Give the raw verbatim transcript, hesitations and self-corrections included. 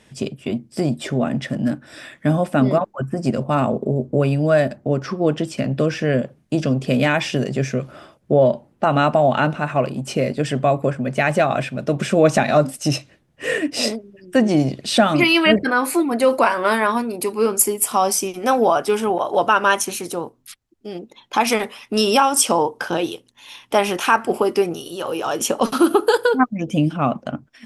解决，自己去完成的。然后反观嗯我自己的话，我我因为我出国之前都是一种填鸭式的，就是我爸妈帮我安排好了一切，就是包括什么家教啊，什么都不是我想要自己嗯。自己上。是因为可能父母就管了，然后你就不用自己操心。那我就是我，我爸妈其实就，嗯，他是你要求可以，但是他不会对你有要求。那也挺好的。